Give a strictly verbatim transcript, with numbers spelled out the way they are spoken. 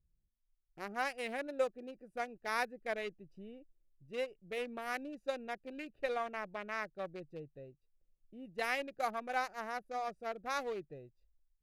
अहाँ एहन लोकनिक सङ्ग काज करैत छी जे बेईमानीसँ नकली खेलौना बना कऽ बेचैत अछि, ई जानि कऽ हमरा अहाँसँ असरधा होइत अछि।